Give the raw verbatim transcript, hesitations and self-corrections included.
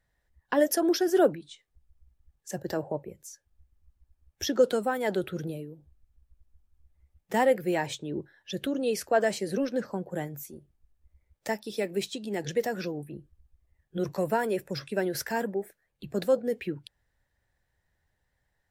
Ale co muszę zrobić? Zapytał chłopiec. Przygotowania do turnieju. Darek wyjaśnił, że turniej składa się z różnych konkurencji, takich jak wyścigi na grzbietach żółwi, nurkowanie w poszukiwaniu skarbów i podwodne piłki.